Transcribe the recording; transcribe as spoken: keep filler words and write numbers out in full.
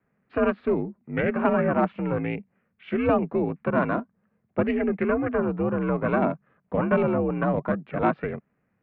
సరస్సు మేఘాలయ రాష్ట్రంలోని షిల్లాంగ్కు ఉత్తరాన పదిహేను కిలోమీటర్ల దూరంలో గల కొండలలో ఉన్న ఒక జలాశయం.